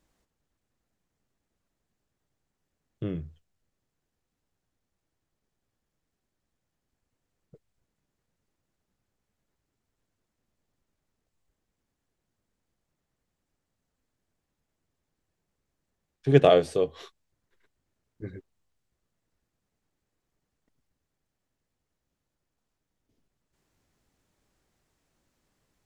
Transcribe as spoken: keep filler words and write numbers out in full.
음. 그게 나였어.